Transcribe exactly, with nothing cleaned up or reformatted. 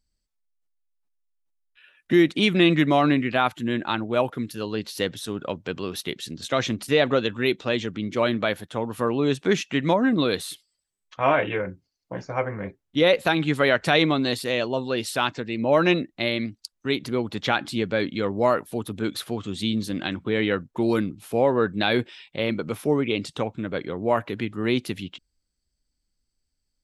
Good evening, good morning, good afternoon, and welcome to the latest episode of Biblioscapes in Discussion. Today, I've got the great pleasure of being joined by photographer Lewis Bush. Good morning, Lewis. Hi, Ewan. Thanks for having me. Yeah, thank you for your time on this uh, lovely Saturday morning. Um, great to be able to chat to you about your work, photo books, photo zines, and, and where you're going forward now. Um, but before we get into talking about your work, it'd be great if you